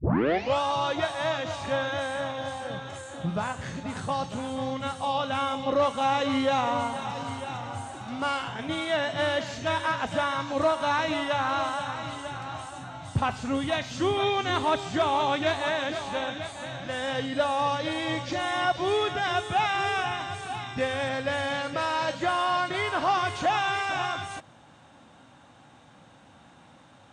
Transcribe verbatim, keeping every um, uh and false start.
رای عشق وقتی خاتون عالم رقیه، معنی عشق اعظم رقیه، پس روی شونه ها جای عشق لیلایی که بوده به دل مجانین حاکم.